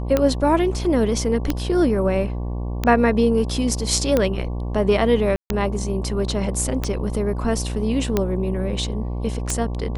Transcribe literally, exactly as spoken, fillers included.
It was brought into notice in a peculiar way, by my being accused of stealing it by the editor of the magazine to which I had sent it with a request for the usual remuneration, if accepted.